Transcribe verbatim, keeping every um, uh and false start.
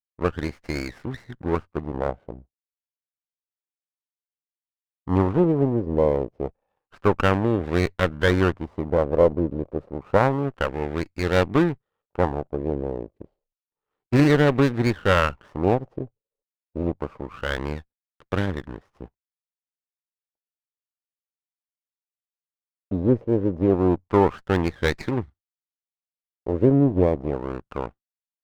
во Христе Иисусе Господе нашим. Неужели вы не знаете, что кому вы отдаете себя в рабы для послушания, того вы и рабы, кому повинуетесь? Или рабы греха к смерти, или послушания к праведности? Если же делаю то, что не хочу, уже не я делаю то,